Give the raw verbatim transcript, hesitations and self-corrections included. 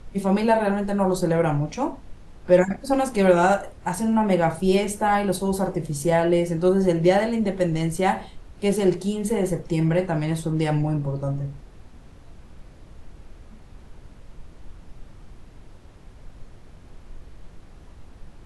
Mi familia realmente no lo celebra mucho, pero hay personas que, ¿verdad?, hacen una mega fiesta y los fuegos artificiales. Entonces, el Día de la Independencia, que es el quince de septiembre, también es un día muy importante.